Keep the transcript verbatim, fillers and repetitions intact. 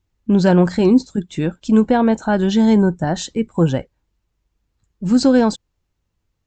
Nous allons créer une structure qui nous permettra de gérer nos tâches et projets. Vous aurez ensuite